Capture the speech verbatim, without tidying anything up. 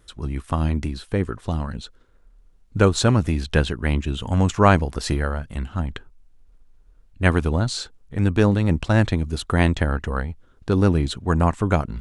will you find these favorite flowers, though some of these desert ranges almost rival the Sierra in height. Nevertheless, in the building and planting of this grand territory, the lilies were not forgotten.